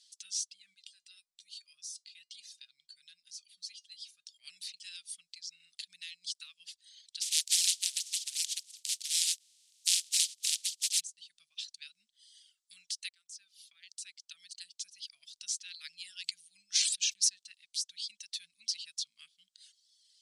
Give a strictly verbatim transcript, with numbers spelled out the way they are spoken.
dass die Ermittler da durchaus kreativ werden können. Also offensichtlich vertrauen viele von diesen Kriminellen nicht darauf, dass sie nicht überwacht werden. Und der ganze Fall zeigt damit gleichzeitig auch, dass der langjährige Wunsch, verschlüsselte Apps durch Hintertüren unsicher zu machen,